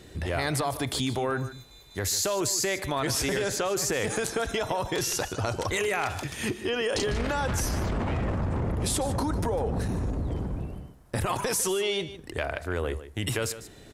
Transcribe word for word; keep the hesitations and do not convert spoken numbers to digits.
Yeah. Hands off the keyboard. You're so sick, Mondesi. You're so sick. That's what he always says. I love Ilya. Ilya, you're nuts. You're so good, bro. And honestly, yeah, really. He just